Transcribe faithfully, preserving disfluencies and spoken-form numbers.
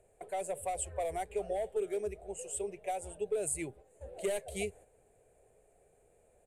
A Casa Fácil Paraná, que é o maior programa de construção de casas do Brasil, que é aqui